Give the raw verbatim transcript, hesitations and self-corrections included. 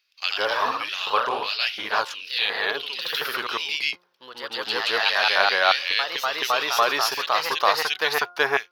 اگر ہم ملاوٹوں والا ہیرا سنتے ہیں تو مجھے فکر ہوگی. مجھے بتایا گیا کہ ہماری سکتے ہیں